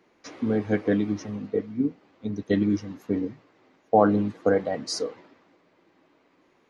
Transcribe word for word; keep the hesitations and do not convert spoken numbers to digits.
Made her television debut in the television film "Falling for a Dancer".